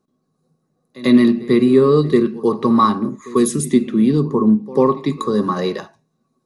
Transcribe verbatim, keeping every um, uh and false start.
En el período del otomano fue sustituido por un pórtico de madera.